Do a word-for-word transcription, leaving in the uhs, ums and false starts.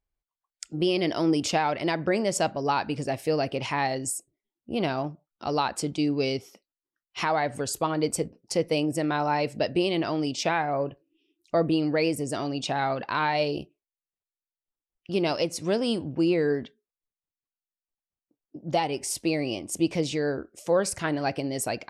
being an only child, and I bring this up a lot because I feel like it has, you know, a lot to do with how I've responded to, to things in my life. But being an only child, or being raised as an only child, I, you know, it's really weird, that experience, because you're forced kind of like in this like